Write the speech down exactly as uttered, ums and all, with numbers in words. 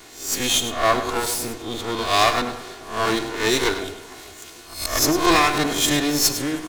zwischen Baukosten und Honoraren neu regeln. Als Unterlagen stehen Ihnen zur Verfügung